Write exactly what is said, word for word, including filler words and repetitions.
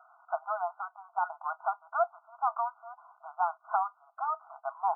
很多人说，第一家美国超级高级新创公司也让超级高铁的梦